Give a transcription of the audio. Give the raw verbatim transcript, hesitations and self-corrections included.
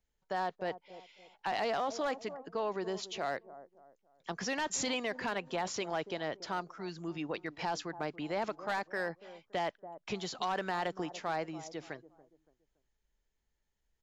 that, but I, I also like to go over this chart because um, they're not sitting there kind of guessing like in a Tom Cruise movie what your password might be. They have a cracker that can just automatically try these different